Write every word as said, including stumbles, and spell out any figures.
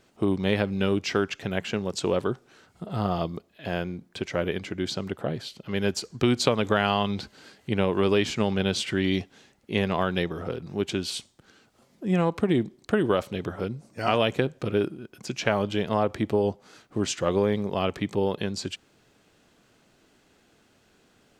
who may have no church connection whatsoever, um, and to try to introduce them to Christ. I mean, it's boots on the ground, you know, relational ministry in our neighborhood, which is, you know, a pretty, pretty rough neighborhood. Yeah. I like it, but it, it's a challenging, a lot of people who are struggling, a lot of people in situations.